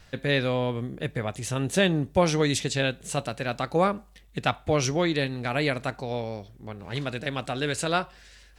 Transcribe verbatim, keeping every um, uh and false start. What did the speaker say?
epe edo epe bat izan zen, Postboy disketxetzat ateratakoa, eta Postboyren garai hartako, bueno, hainbat eta hainbat talde bezala,